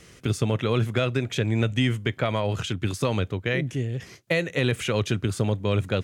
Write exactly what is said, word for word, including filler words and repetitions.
פרסומות לאוליב גרדן, כשאני נדיב בכמה אורך של פרסומת, אוקיי? אין אלף שעות של פרסומות באוליב גרדן.